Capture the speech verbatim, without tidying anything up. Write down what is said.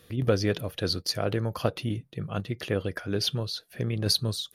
Die Theorie basiert auf der Sozialdemokratie, dem Antiklerikalismus, Feminismus